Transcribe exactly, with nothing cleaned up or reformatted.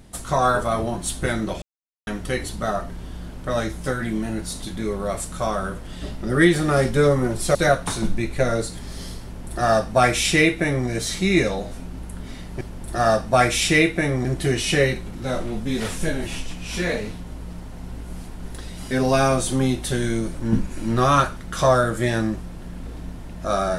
carve. I won't spend the whole time. It takes about probably thirty minutes to do a rough carve. And the reason I do them in steps is because uh, by shaping this heel, uh, by shaping into a shape that will be the finished shape, it allows me to n not carve in uh,